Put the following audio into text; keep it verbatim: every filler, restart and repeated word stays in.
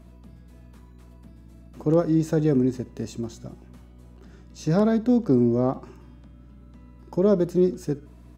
これはイーサリアムに設定しました。支払いトークンはこれは別に設